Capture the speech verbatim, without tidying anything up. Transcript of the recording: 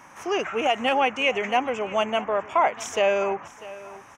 fluke. We had no idea. Their numbers are one number apart. So